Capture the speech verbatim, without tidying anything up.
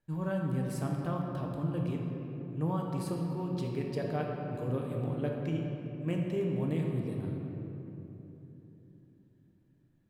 ᱦᱚᱨᱟ ᱧᱮᱞ ᱥᱟᱢᱴᱟᱣ ᱛᱷᱟᱯᱚᱱ ᱞᱟᱹᱜᱤᱫ ᱱᱚᱣᱟ ᱫᱤᱥᱚᱢ ᱠᱚ ᱡᱮᱜᱮᱫ ᱡᱟᱠᱟᱛ ᱜᱚᱲᱚ ᱮᱢᱚᱜ ᱞᱟᱹᱠᱛᱤ ᱢᱮᱱᱛᱮ ᱢᱚᱱᱮ ᱦᱩᱭ ᱞᱮᱱᱟ ᱾